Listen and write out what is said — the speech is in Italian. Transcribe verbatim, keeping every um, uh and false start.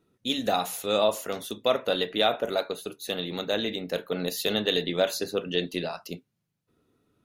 Il D A F offre un supporto alle P A per la costruzione di modelli di interconnessione delle diverse sorgenti dati.